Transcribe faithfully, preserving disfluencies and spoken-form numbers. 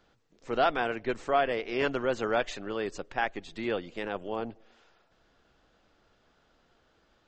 for that matter, Good Friday and the resurrection, really it's a package deal. You can't have one